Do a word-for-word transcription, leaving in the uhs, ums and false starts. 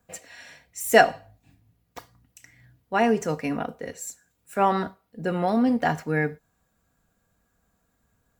So why are we talking about this? From the moment that we're